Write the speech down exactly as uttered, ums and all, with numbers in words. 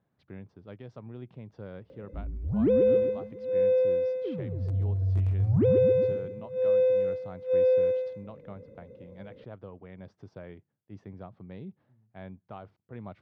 experiences. I guess I'm really keen to hear about what early life experiences shaped your decision to not go into neuroscience research, to not go into banking, and actually have the awareness to say these things aren't for me, and dive pretty much